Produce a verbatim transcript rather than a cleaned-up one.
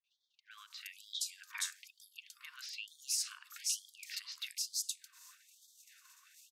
relative to the parent, you'll be able to see how it exists to you.